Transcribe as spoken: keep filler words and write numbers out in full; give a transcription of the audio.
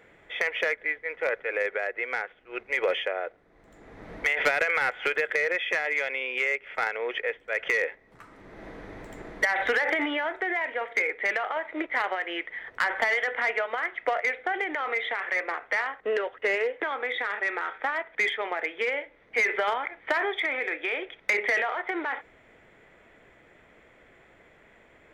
شمشک دیزین تا اطلاع بعدی مسدود می باشد. محور مسدود غیر شریانی یک فنوج اسبکه. در صورت نیاز به دریافت اطلاعات می توانید از طریق پیامک با ارسال نام شهر مبدأ نقطه نام شهر مقصد به شماره هزار صد و چهل و یک اطلاعات مس